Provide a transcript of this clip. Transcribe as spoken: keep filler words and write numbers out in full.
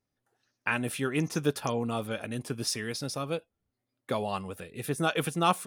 And if you're into the tone of it and into the seriousness of it, go on with it. If it's not, if it's not,